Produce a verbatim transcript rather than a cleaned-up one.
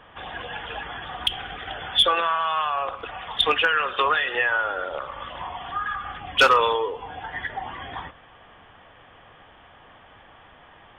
想他从前头走那一年，这都。